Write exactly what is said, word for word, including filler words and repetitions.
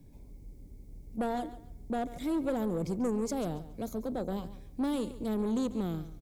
บอสบอสให้เวลาหนูอาทิตย์นึงไม่ใช่เหรอแล้วเขาก็บอกว่าไม่งานมันรีบมา